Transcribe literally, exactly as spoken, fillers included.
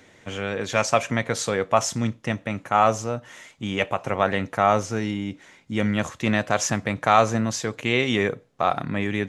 Já, já sabes como é que eu sou. Eu passo muito tempo em casa e é para trabalhar em casa e, e a minha rotina é estar sempre em casa e não sei o quê. E pá, a maioria